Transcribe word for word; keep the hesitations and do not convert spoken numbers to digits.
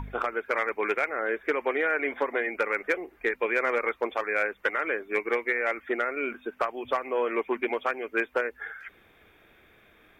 dejar descargar republicana. Es que lo ponía en el informe de intervención, que podían haber responsabilidades penales. Yo creo que al final se está abusando en los últimos años de este